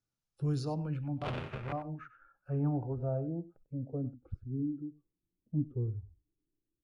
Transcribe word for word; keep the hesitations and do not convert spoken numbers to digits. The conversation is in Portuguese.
Dois homens montados a cavalos em um rodeio enquanto perseguindo um touro.